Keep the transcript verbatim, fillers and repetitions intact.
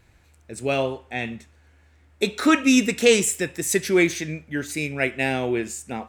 as well. And it could be the case that the situation you're seeing right now is not